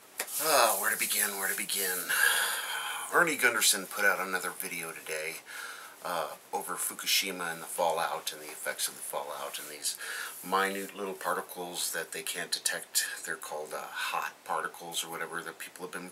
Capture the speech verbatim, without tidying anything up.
Oh, where to begin, where to begin. Ernie Gundersen put out another video today uh, over Fukushima and the fallout and the effects of the fallout and these minute little particles that they can't detect. They're called uh, hot particles or whatever that people have been